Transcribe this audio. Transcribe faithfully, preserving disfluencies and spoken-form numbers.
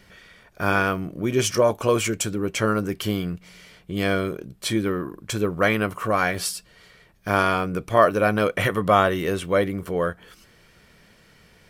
um, we just draw closer to the return of the King, you know, to the to the reign of Christ, um, the part that I know everybody is waiting for.